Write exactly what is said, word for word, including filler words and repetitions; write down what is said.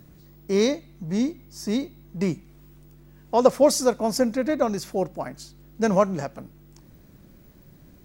A, B, C, D. All the forces are concentrated on these four points. Then what will happen?